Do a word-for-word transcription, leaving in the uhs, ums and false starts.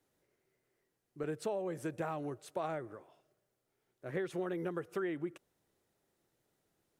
But it's always a downward spiral. Now here's warning number three. We